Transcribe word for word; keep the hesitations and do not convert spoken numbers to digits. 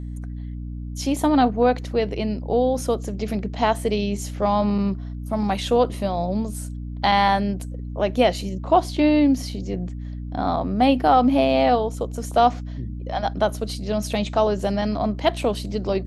she's someone I've worked with in all sorts of different capacities from from my short films. And like, yeah, she did costumes, she did um, makeup, hair, all sorts of stuff. And that's what she did on Strange Colors. And then on Petrol, she did like